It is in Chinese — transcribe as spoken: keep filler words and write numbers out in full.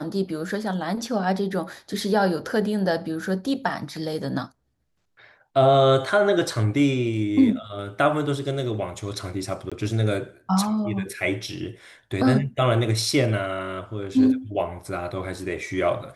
地，比如说像篮球啊这种，就是要有特定的，比如说地板之类的呢？呃，它那个场地，嗯，呃，大部分都是跟那个网球场地差不多，就是那个场地的哦，材质，对。但是嗯当然那个线啊，或者是这个嗯。网子啊，都还是得需要的。